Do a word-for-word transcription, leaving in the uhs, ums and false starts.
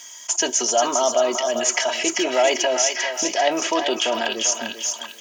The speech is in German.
Zusammenarbeit eines Graffiti-Writers mit einem Fotojournalisten.